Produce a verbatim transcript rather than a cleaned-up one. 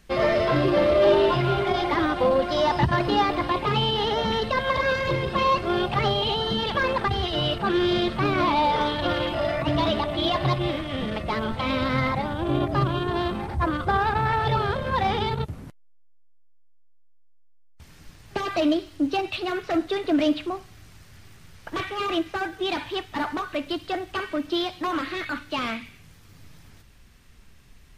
កម្ពុជាប្រជាធិបតេយ្យចម្រើនពេកកៃបានបីគុំតែឯករាជ្យភាពរិទ្ធម្ចាំងការរឹងប៉ងសម្បូររុងរឿងតទៅនេះអញ្ចឹងខ្ញុំសូមជូនចម្រៀងឈ្មោះបដិញ្ញារៀនសូត្រវីរភាពរបស់ប្រជាជនកម្ពុជាដ៏មហាអស្ចារ្យ